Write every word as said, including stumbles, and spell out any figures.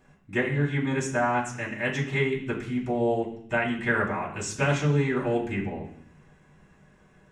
Get your humidistats and educate the people that you care about, especially your old people.